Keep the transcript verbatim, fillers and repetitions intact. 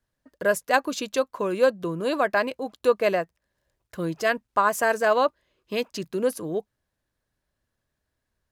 रस्त्याकुशीच्यो खळयो दोनूय वटांनी उक्त्यो केल्यात, थंयच्यान पासार जावप हें चिंतूनच ओग्ग